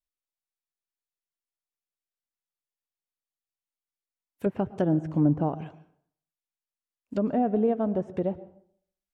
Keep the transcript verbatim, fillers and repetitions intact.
Författarens kommentar. De överlevandes berätt